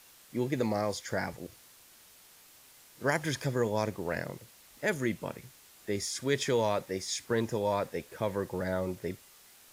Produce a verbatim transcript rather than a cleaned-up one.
You look at the miles traveled. The Raptors cover a lot of ground. Everybody. They switch a lot, they sprint a lot, they cover ground, they